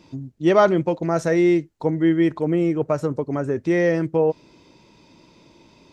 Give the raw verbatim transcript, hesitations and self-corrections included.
llevarme un poco más ahí, convivir conmigo, pasar un poco más de tiempo.